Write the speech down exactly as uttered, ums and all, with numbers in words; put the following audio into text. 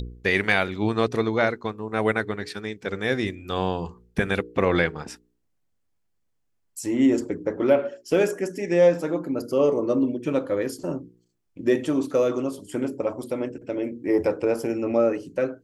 de irme a algún otro lugar con una buena conexión a internet y no tener problemas. Sí, espectacular. ¿Sabes que esta idea es algo que me ha estado rondando mucho la cabeza? De hecho, he buscado algunas opciones para justamente también eh, tratar de hacer el nómada digital.